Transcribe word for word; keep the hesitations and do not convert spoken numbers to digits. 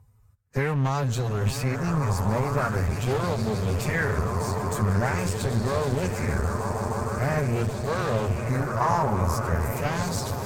Their modular seating is made out of durable materials to last and grow with you. And with Burrow, you always get fast,